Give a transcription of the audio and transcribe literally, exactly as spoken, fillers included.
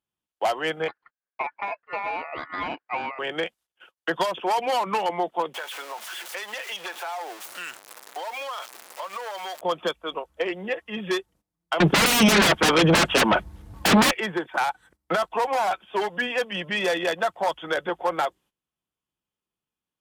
wawene wene because one more no more contest no enye easy sao one more or no more contest no enye easy I'm telling you as a regional chairman enye easy sa na kroma so bi e bibi ya ya nya court na de corner